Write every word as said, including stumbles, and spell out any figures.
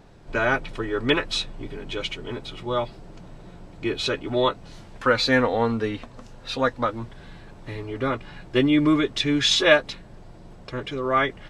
that for your minutes. You can adjust your minutes as well. Get it set you want. Press in on the select button and you're done. Then you move it to set. Turn it to the right.